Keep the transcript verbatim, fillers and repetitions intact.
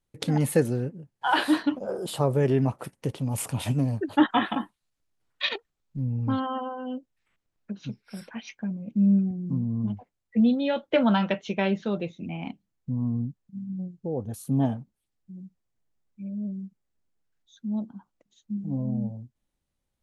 気にせずえー喋りまくってきますからね。うん、ああ、そっか、確かに。うん。なんうん、か国によってもなんか違いそうですね。うん、うん。そうですね。うん、えーそうなんですね。うん